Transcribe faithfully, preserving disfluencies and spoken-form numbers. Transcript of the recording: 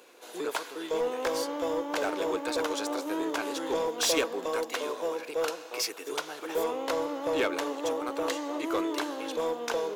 Una foto de líneas. Darle vueltas a cosas trascendentales como si apuntarte yo como una arepa, que se te duerma el brazo. Y hablar mucho con otros y contigo mismo.